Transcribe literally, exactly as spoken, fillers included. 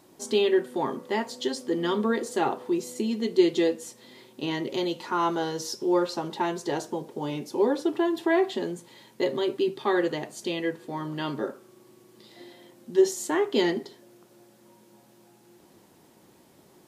standard form. That's just the number itself. We see the digits and any commas or sometimes decimal points or sometimes fractions that might be part of that standard form number. The second